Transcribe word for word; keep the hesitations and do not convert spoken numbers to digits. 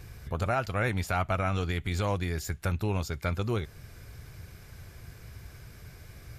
Tra l'altro lei mi stava parlando di episodi del settantuno settantadue